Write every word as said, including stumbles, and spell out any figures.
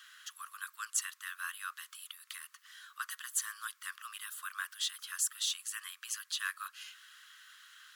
Csorgon a koncerttel várja a betérőket. A Debrecen Nagy Templomi Református Egyházközség zenei bizottsága